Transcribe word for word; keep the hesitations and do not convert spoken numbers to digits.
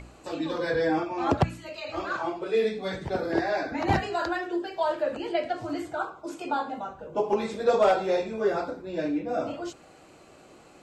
तभी तो कह रहे हैं हम हाँ, तो इसलिए कह रहे हैं हम हम्बली रिक्वेस्ट कर रहे हैं। मैंने अभी वन वन टू पे कॉल कर दिया, लेट द पुलिस का, उसके बाद मैं बात करूँ। तो पुलिस भी तो बाहर ही आएगी, वो यहाँ तक नहीं आएगी ना।